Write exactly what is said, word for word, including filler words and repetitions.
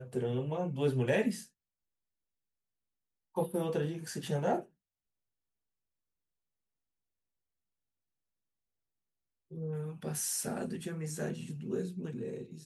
A trama, duas mulheres? Qual foi a outra dica que você tinha dado? Um passado de amizade de duas mulheres.